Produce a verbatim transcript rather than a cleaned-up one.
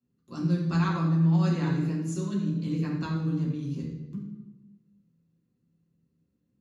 Quando imparavo a memoria le canzoni e le cantavo con le amiche.